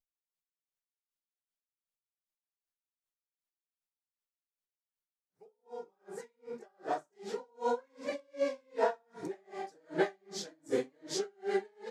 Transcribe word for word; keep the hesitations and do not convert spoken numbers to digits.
Lass dich ruhig wieder, nette Menschen singen schön.